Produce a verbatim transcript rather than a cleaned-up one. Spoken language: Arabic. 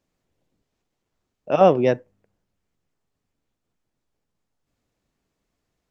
اه بجد.